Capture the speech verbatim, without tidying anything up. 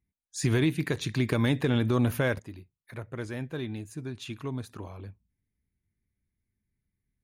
Si verifica ciclicamente nelle donne fertili e rappresenta l'inizio del ciclo mestruale.